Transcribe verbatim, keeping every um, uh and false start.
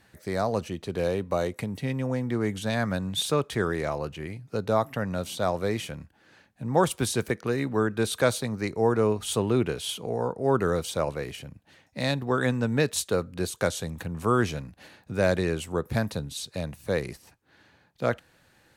theology today by continuing to examine soteriology, the doctrine of salvation. And more specifically, we're discussing the Ordo Salutis, or order of salvation. And we're in the midst of discussing conversion, that is, repentance and faith. Doctor